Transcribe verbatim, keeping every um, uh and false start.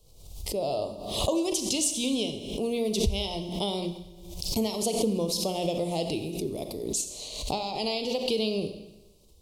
go. Oh, we went to Disc Union when we were in Japan. Um, and that was like the most fun I've ever had digging through records. Uh, and I ended up getting